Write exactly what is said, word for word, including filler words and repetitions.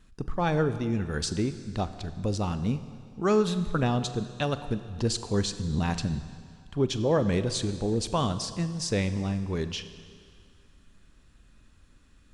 The prior of the university, Doctor Bazzani, rose and pronounced an eloquent discourse in Latin, to which Laura made a suitable response in the same language.